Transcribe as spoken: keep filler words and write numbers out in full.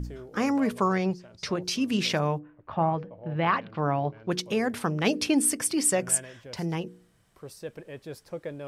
I am referring to a T V show called That Girl, which aired from nineteen sixty-six to nineteen... It just took a